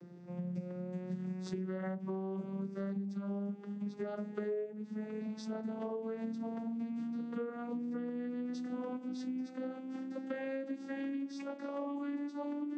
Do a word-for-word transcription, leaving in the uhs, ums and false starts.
She ran both at a time. She's got a baby face that always told me. The girl face, cause she's got a baby face like always told me.